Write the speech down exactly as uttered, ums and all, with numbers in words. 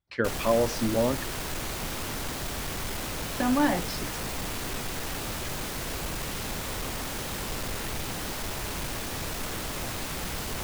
care of policy wonk? So much.